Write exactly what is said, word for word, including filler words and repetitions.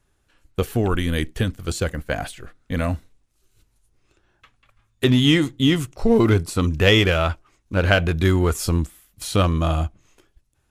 the forty and a tenth of a second faster, you know? And you've, you've quoted some data that had to do with some, some uh,